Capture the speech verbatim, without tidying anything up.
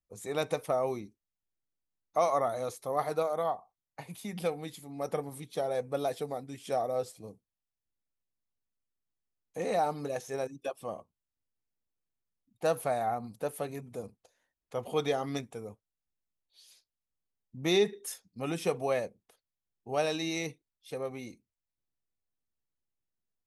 اسئله تافهه قوي. اقرع يا اسطى، واحد اقرع اكيد لو مشي في المطره مفيش شعر هيتبلع عشان ما عندوش شعر اصلا. ايه يا عم الاسئله دي تافهه. تافهه يا عم، تافهه جدا. طب خد يا عم انت ده. بيت ملوش ابواب ولا ليه شبابيك.